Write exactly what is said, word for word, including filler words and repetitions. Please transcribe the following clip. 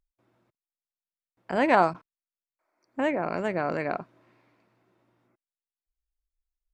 É legal. É legal, é legal, é legal.